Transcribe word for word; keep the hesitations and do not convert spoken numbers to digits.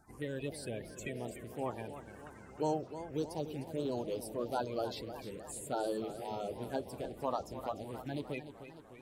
Very upset two months beforehand. Well, we're taking pre-orders for evaluation kits, so uh, we hope to get the product in front of as many people